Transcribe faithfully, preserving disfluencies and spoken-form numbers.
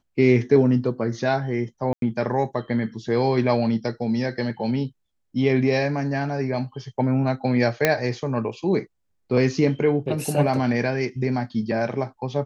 que este bonito paisaje, esta bonita ropa que me puse hoy, la bonita comida que me comí, y el día de mañana, digamos que se comen una comida fea, eso no lo sube. Entonces siempre buscan como la Exacto, manera de, de maquillar las cosas